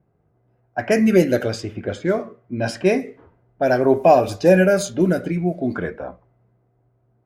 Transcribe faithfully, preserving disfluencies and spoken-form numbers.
Aquest nivell de classificació nasqué per agrupar els gèneres d'una tribu concreta.